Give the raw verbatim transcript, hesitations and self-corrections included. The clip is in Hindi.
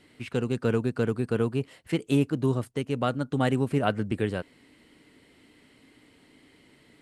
कोशिश करोगे करोगे करोगे करोगे, फिर एक दो हफ्ते के बाद ना तुम्हारी वो फिर आदत बिगड़ जाती